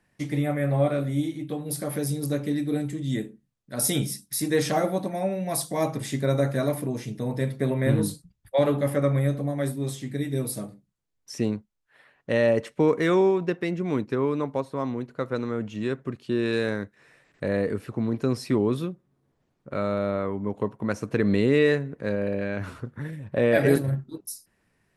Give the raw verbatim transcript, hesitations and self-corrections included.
xicrinha menor ali e tomo uns cafezinhos daquele durante o dia. Assim, se se deixar, eu vou tomar umas quatro xícaras daquela frouxa. Então, eu tento pelo Uhum. menos, fora o café da manhã, tomar mais duas xícaras e deu, sabe? Sim. É, tipo, eu depende muito. Eu não posso tomar muito café no meu dia porque é, eu fico muito ansioso. Ah, o meu corpo começa a tremer. É, É é, eu, mesmo, né? Putz.